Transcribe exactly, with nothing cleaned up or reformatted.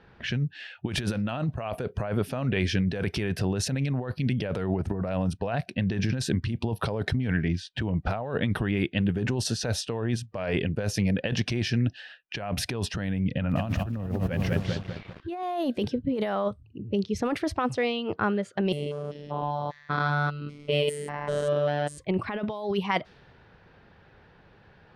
which is a nonprofit private foundation dedicated to listening and working together with Rhode Island's Black, Indigenous, and people of color communities to empower and create individual success stories by investing in education, job skills training, and an entrepreneurial venture. Yay! Thank you, Pepito. Thank you so much for sponsoring um, this amazing, um, it's incredible. We had